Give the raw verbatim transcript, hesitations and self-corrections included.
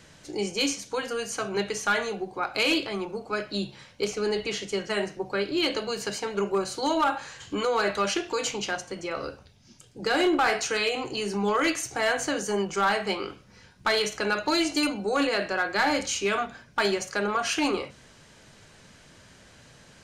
Здесь используется в написании буква A, а не буква I. Если вы напишете then с буквой I, это будет совсем другое слово, но эту ошибку очень часто делают. Going by train is more expensive than driving. Поездка на поезде более дорогая, чем поездка на машине.